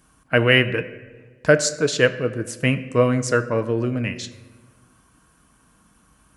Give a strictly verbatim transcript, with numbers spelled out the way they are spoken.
I waved it, touched the ship with its faint glowing circle of illumination.